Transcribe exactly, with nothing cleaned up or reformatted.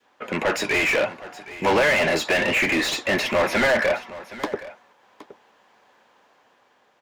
in parts of Asia, Mullerian has been introduced into North America.